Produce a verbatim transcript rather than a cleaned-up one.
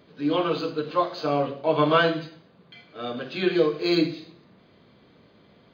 The owners of the trucks are of a mind. Uh, material aid